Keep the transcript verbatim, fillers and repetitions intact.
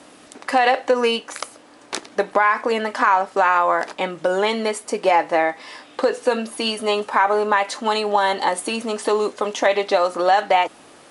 cut up the leeks, the broccoli and the cauliflower, and blend this together. Put some seasoning, probably my twenty-one uh, seasoning salute from Trader Joe's. Love that.